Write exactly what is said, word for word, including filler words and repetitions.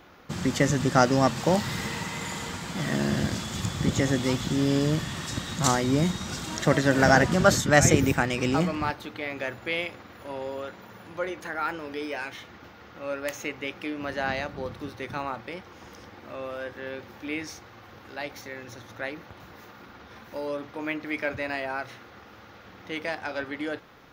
पीछे से दिखा दूँ आपको, पीछे से देखिए, हाँ ये छोटे छोटे लगा रखे हैं बस वैसे ही दिखाने के लिए। अब हम आ चुके हैं घर पे और बड़ी थकान हो गई यार, और वैसे देख के भी मज़ा आया, बहुत कुछ देखा वहाँ पे। और please like share and subscribe और कमेंट भी कर देना यार, ठीक है। अगर वीडियो